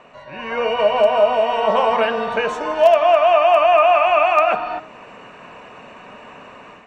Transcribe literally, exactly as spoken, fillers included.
Fiorente sua